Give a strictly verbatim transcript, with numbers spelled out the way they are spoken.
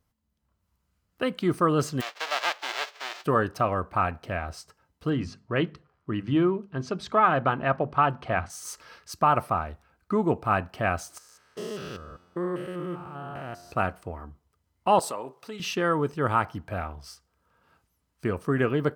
Thank you for listening to the Hockey History Storyteller podcast. Please rate, review, and subscribe on Apple Podcasts, Spotify, Google Podcasts, platform. Also, please share with your hockey pals. Feel free to leave a